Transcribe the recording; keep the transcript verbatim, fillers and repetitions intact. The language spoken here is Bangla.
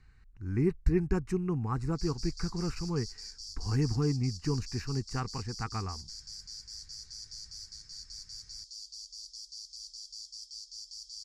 লেট ট্রেনটার জন্য মাঝরাতে অপেক্ষা করার সময় ভয়ে ভয়ে নির্জন স্টেশনের চারপাশে তাকালাম।